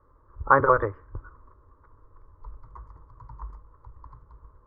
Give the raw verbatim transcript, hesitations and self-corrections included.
Eindeutig.